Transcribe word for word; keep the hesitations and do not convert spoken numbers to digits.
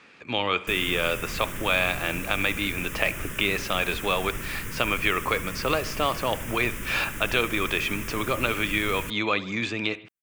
More of the uh, the software and, and maybe even the tech, the gear side as well with some of your equipment. So let's start off with Adobe Audition. So we've got an overview of you are using it